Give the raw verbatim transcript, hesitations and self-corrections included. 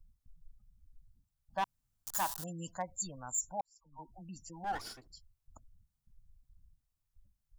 капли никотина, способы убить лошадь.